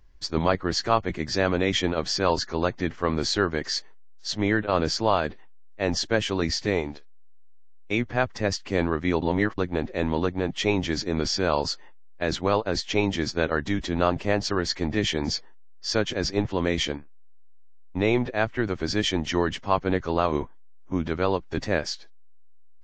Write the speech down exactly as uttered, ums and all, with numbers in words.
The microscopic examination of cells collected from the cervix, smeared on a slide, and specially stained. A pap test can reveal malignant and malignant changes in the cells, as well as changes that are due to non-cancerous conditions, such as inflammation. Named after the physician George Papanicolaou, who developed the test.